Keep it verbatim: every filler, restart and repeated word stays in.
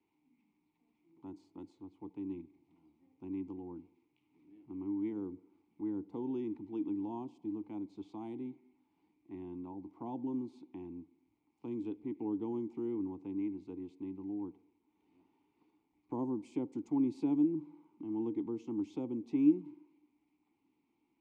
That's that's that's what they need. They need the Lord. I mean, we are we are totally and completely lost. You look out at society and all the problems and things that people are going through, and what they need is they just need the Lord. Proverbs chapter twenty-seven, and we'll look at verse number seventeen.